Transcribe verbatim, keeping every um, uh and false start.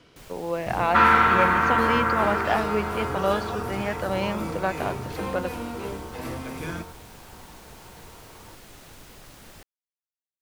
وقعدت يعني صليت وعملت قهوتي خلاص والدنيا تمام، طلعت قعدت في البلد.